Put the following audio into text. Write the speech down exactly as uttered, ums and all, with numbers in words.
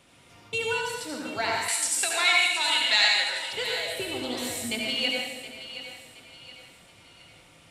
He loves to rest, so why is he calling it bad? Doesn't it seem a little snippy?